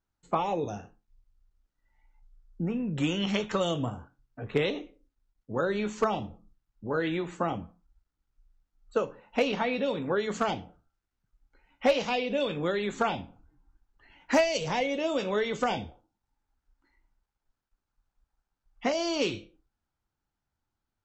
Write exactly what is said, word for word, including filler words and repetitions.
fala, ninguém reclama, ok? Where are you from? Where are you from? So, hey, how you doing? Where are you from? Hey, how you doing? Where are you from? Hey, how you doing? Where are you from? Hey,